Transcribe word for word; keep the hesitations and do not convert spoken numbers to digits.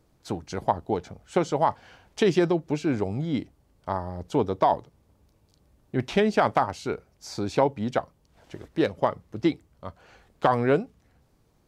组织化过程。说实话，这些都不是容易啊做得到的，因为天下大势，此消彼长，这个变幻不定啊。港人